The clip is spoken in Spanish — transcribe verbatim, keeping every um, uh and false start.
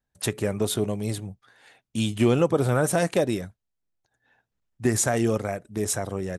chequeándose uno mismo. Y yo en lo personal, ¿sabes qué haría? Desarrollar, desarrollar